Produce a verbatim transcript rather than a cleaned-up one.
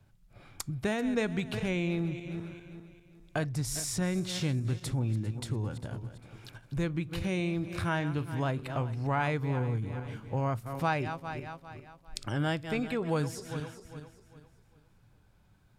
Then there became a dissension between the two of them. There became kind of like a rivalry or a fight. And I think it was